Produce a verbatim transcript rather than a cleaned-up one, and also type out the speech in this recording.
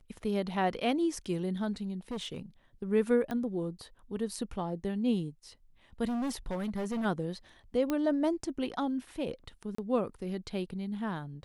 If they had had any skill in hunting and fishing, the river and the woods would have supplied their needs. But in this point, as in others, they were lamentably unfit for the work they had taken in hand.